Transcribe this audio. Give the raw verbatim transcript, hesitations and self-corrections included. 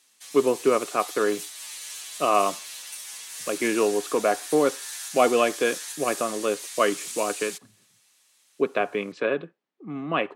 we both do have a top three. Uh, like usual, we'll just go back and forth. Why we liked it, why it's on the list, why you should watch it. With that being said, Mike,